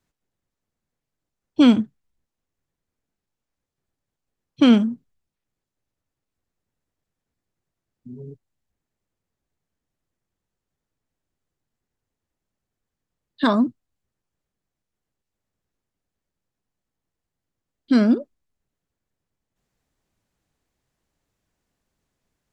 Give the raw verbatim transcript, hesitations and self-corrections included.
हम्म। हम्म। हाँ। हम्म।